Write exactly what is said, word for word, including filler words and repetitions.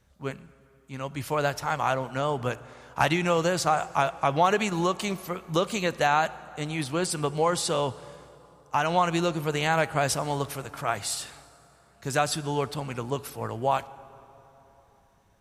When, you know, before that time, I don't know, but I do know this. I, I, I want to be looking for looking at that and use wisdom, but more so, I don't want to be looking for the Antichrist. I want to look for the Christ, because that's who the Lord told me to look for, to watch.